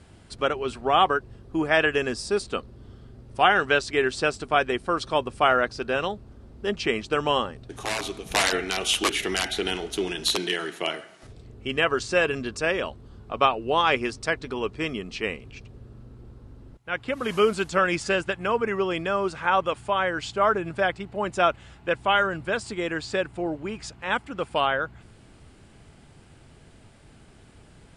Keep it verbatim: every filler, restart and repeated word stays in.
but it was Robert who had it in his system. Fire investigators testified they first called the fire accidental, then changed their mind. The cause of the fire and now switched from accidental to an incendiary fire. He never said in detail about why his technical opinion changed. Now, Kimberly Boone's attorney says that nobody really knows how the fire started. In fact, he points out that fire investigators said for weeks after the fire,